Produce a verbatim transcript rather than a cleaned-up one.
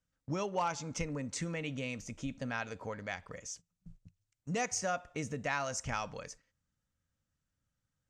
Will Washington win too many games to keep them out of the quarterback race? Next up is the Dallas Cowboys.